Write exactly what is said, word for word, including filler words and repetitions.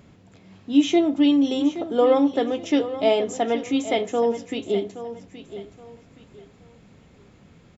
Yishun Green Link Lorong Temechut and Cemetry Central Street eight